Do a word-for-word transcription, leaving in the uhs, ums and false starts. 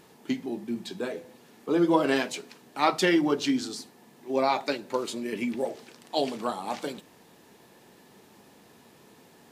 people do today. But let me go ahead and answer. I'll tell you what Jesus, what I think personally that he wrote on the ground. I think